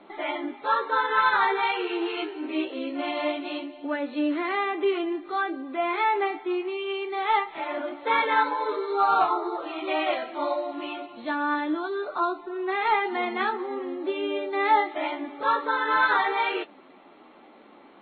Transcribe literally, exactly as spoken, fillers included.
فانتصر عليهم بإيمان وجهاد قد دام سنينا. أرسله الله إلى قوم جعلوا الأصنام لهم دينا. فانتصر عليهم